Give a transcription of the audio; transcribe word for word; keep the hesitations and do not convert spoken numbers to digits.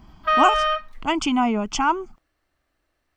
What? Don't you know your chum?